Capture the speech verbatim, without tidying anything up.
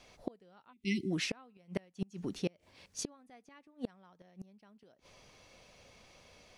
获得二百五十澳元的经济补贴，希望在家中养老的年长者